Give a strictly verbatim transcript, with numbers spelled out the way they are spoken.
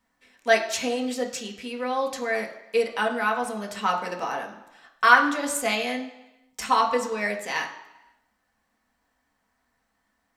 Like change the T P roll to where it unravels on the top or the bottom. I'm just saying top is where it's at.